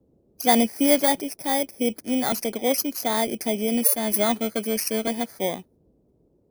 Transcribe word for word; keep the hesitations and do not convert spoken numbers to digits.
Seine Vielseitigkeit hebt ihn aus der großen Zahl italienischer Genre-Regisseure hervor.